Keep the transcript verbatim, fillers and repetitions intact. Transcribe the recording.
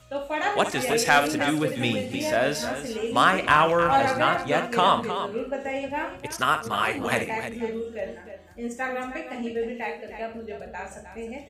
What does this have to do with me, he says. My hour has not yet come. It's not my wedding. Instagram पे कहीं पे भी type करके आप मुझे बता सकते हैं